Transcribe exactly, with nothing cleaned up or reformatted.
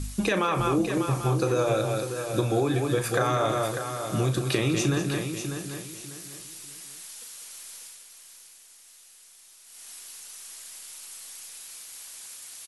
queimar a boca por conta da, do molho, que vai ficar muito quente, né?